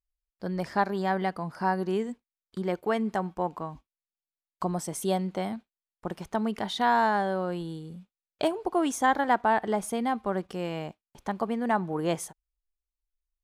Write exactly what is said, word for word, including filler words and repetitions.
donde Harry habla con Hagrid y le cuenta un poco cómo se siente, porque está muy callado y... Es un poco bizarra la, la escena porque están comiendo una hamburguesa.